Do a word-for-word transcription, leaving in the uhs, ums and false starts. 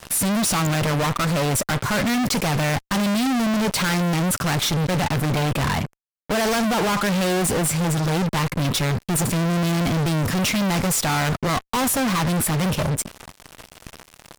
singer-songwriter Walker Hayes are partnering together on a new limited-time men's collection for the everyday guy. What I love about Walker Hayes is his laid-back nature. He's a family man and being a country megastar while also having seven kids.